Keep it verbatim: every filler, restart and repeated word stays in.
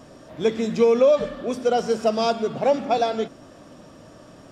लेकिन जो लोग उस तरह से समाज में भ्रम फैलाने